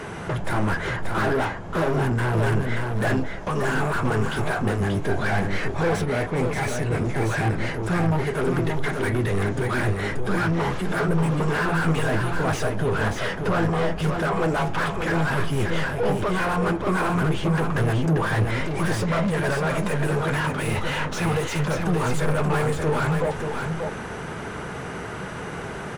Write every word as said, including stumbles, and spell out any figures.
pertama adalah pengenalan dan pengalaman kita dengan Tuhan. Oh saudara yang kasih dengan Tuhan, Tuhan mau kita lebih dekat lagi dengan Tuhan. Tuhan mau kita lebih mengalami lagi kuasa Tuhan. Tuhan mau kita mendapatkan lagi oh pengalaman-pengalaman hidup dengan Tuhan. Itu sebabnya kadang-kadang kita bilang, kenapa ya saya udah cinta Tuhan, saya udah melayani Tuhan kok.